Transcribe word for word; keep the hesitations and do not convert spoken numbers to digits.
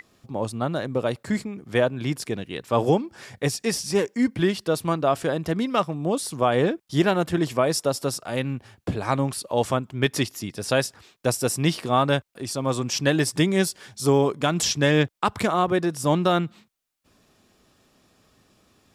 auseinander. Im Bereich Küchen werden Leads generiert. Warum? Es ist sehr üblich, dass man dafür einen Termin machen muss, weil jeder natürlich weiß, dass das einen Planungsaufwand mit sich zieht. Das heißt, dass das nicht gerade, ich sag mal, so ein schnelles Ding ist, so ganz schnell abgearbeitet, sondern